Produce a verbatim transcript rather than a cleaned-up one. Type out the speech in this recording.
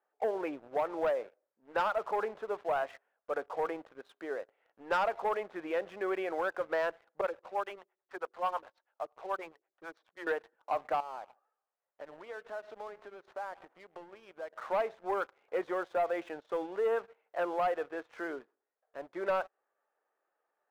only one way, not according to the flesh, but according to the Spirit. Not according to the ingenuity and work of man, but according to the promise, according to the Spirit of God. And we are testimony to this fact if you believe that Christ's work is your salvation. So live in light of this truth. And do not